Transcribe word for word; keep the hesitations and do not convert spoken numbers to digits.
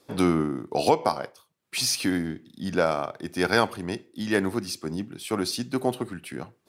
de reparaître, puisqu'il a été réimprimé. Il est à nouveau disponible sur le site de Contre-Culture.